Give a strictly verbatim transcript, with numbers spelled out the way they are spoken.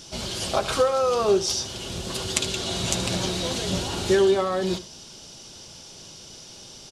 A crows! Here we are in the